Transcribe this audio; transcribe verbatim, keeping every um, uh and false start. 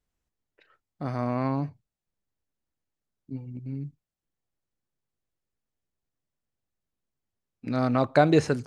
Ajá. Ujú. No, no cambies el